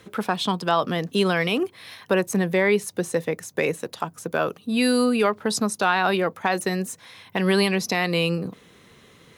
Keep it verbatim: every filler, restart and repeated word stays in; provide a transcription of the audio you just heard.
professional development e-learning, but it's in a very specific space that talks about you, your personal style, your presence, and really understanding